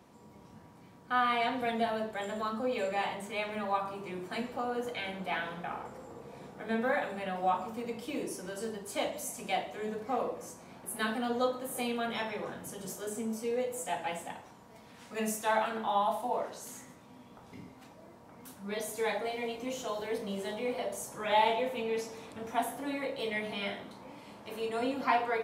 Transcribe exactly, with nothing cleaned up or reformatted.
Hi, I'm Brenda with Brenda Blanco Yoga, and today I'm going to walk you through plank pose and down dog. Remember, I'm going to walk you through the cues, so those are the tips to get through the pose. It's not going to look the same on everyone, so just listen to it step by step. We're going to start on all fours. Wrists directly underneath your shoulders, knees under your hips, spread your fingers and press through your inner hand. If you know you hyper